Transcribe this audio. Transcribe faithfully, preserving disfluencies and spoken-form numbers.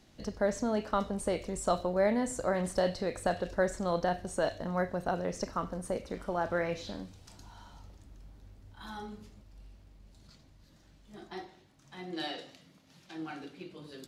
To personally compensate through self-awareness, or instead to accept a personal deficit and work with others to compensate through collaboration? Um, you know, I, I'm the I'm one of the people who's